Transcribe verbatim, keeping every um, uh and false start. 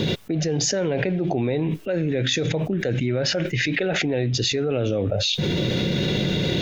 Mitjançant aquest document, la Direcció Facultativa certifica la finalització de les obres.